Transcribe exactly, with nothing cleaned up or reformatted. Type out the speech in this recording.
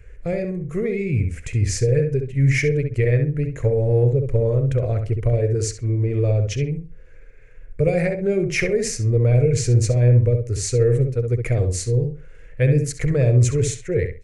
I am grieved, he said, that you should again be called upon to occupy this gloomy lodging. But I had no choice in the matter, since I am but the servant of the council, and its commands were strict.